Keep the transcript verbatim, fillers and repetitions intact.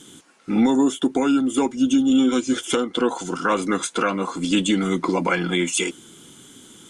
Мы выступаем за объединение таких центров в разных странах в единую глобальную сеть.